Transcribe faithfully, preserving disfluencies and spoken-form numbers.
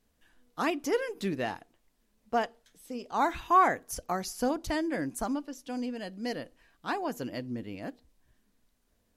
I didn't do that. But, see, our hearts are so tender, and some of us don't even admit it. I wasn't admitting it.